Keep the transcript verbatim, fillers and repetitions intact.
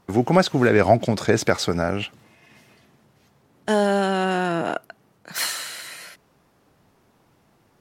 Vous, comment est-ce que vous l'avez rencontré, ce personnage ? euh...